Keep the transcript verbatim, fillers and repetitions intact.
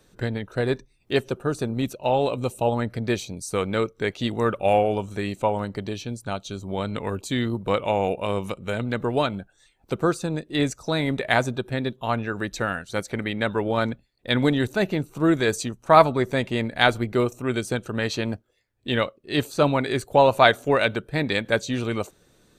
Dependent credit if the person meets all of the following conditions. So note the keyword all of the following conditions, not just one or two, but all of them. Number one, the person is claimed as a dependent on your return. So that's going to be number one. And when you're thinking through this, you're probably thinking as we go through this information, you know, if someone is qualified for a dependent, that's usually the